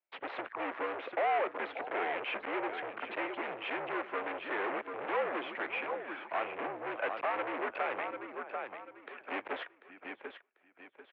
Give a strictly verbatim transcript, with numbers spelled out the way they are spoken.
Specifically affirms all Episcopalians should be able to partake in gender-affirming care with no restriction on movement, autonomy, or timing. The Episcopalian